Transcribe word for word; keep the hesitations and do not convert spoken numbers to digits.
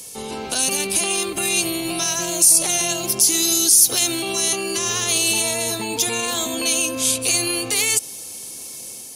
But I can't bring myself to swim when I am drowning in this